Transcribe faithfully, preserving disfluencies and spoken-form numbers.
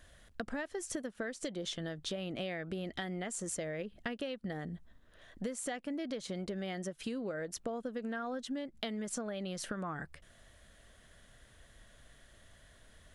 A preface to the first edition of Jane Eyre being unnecessary, I gave none. This second edition demands a few words both of acknowledgement and miscellaneous remark.